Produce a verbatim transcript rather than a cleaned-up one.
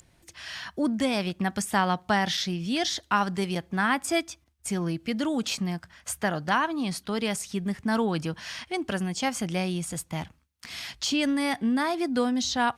У дев'ять написала перший вірш, а в дев'ятнадцять – цілий підручник «Стародавня історія східних народів». Він призначався для її сестер. Чи не найвідоміша